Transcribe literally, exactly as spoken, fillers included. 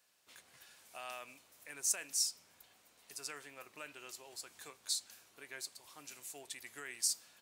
Um, in a sense, it does everything that a blender does, but also cooks, but it goes up to one hundred forty degrees.